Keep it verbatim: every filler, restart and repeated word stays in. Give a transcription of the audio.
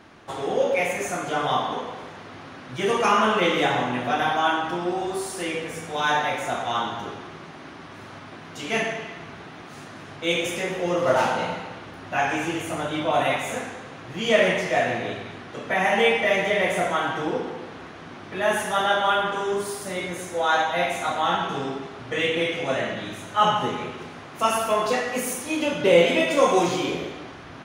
तो कैसे समझाऊं आपको। ये तो कॉमन ले लिया हमने, one upon two sec square x upon two, ठीक है। एक स्टेप और बढ़ाते हैं ताकि इजीली समझिए। और एक्स रीअरेंज करेंगे तो पहले tangent x upon two plus one upon two sec square x upon two bracket over and. अब देखिए फर्स्ट फंक्शन, इसकी जो डेरिवेटिव वो ये है,